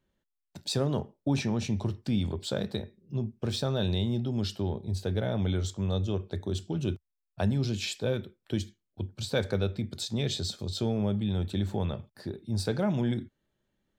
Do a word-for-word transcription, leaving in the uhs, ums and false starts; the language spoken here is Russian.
все равно очень-очень крутые веб-сайты, ну, профессиональные. Я не думаю, что Инстаграм или Роскомнадзор такое используют. Они уже считают... То есть, вот представь, когда ты подсоединяешься с своего мобильного телефона к Инстаграму или